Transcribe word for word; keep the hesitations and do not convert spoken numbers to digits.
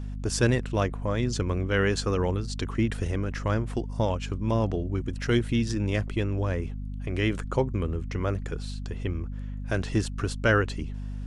The Senate likewise, among various other honours, decreed for him a triumphal arch of marble with trophies in the Appian Way, and gave the cognomen of Germanicus to him and his prosperity.